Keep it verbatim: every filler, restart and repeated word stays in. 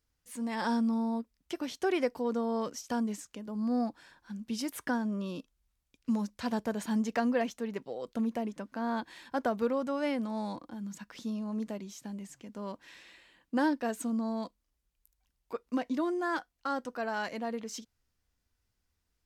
すね、あの、結構一人で行動したんですけども、あの美術館にもうただたださんじかんぐらい一人でぼーっと見たりとか、あとはブロードウェイの、あの作品を見たりしたんですけど、なんかそのこまあ、いろんなアートから得られる刺